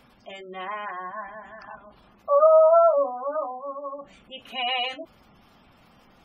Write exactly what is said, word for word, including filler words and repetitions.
And now, oh, you came